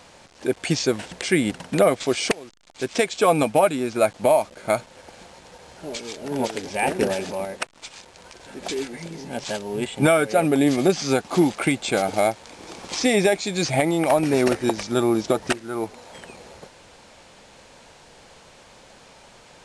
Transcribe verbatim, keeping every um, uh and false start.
a piece of tree. No, for sure. The texture on the body is like bark, huh? Oh, I don't know if it's exactly like bark. That's evolution. No, it's unbelievable. This is a cool creature, huh? See, he's actually just hanging on there with his little, he's got these little